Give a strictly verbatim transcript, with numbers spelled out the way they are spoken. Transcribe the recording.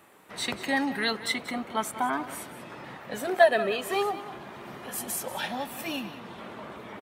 Chicken, grilled chicken plus thanks. Isn't that amazing? This is so healthy.